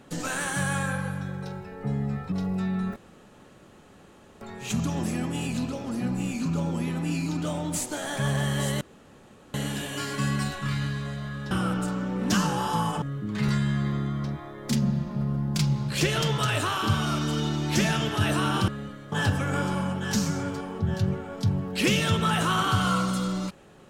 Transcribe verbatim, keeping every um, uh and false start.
You don't hear me, you don't hear me, you don't hear me, you don't stand. No! Kill my heart, kill my heart, never, never, never. Kill my heart.